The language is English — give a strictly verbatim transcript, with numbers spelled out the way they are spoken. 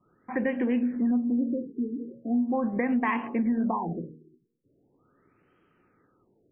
After the twigs, you know, piece his teeth and put them back in his bag.